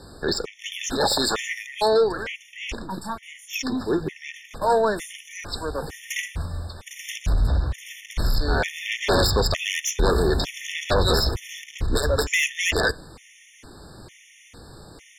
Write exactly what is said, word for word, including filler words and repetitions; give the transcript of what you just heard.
There's a yes, he's a oh, completely. Oh, wait, that's where the see. I'm supposed to really.